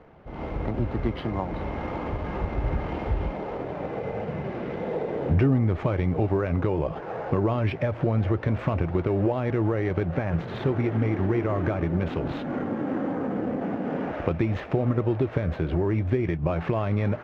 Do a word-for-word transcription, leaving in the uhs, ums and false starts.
and interdictionwald. During the fighting over Angola, Mirage F ones were confronted with a wide array of advanced Soviet-made radar-guided missiles. But these formidable defenses were evaded by flying in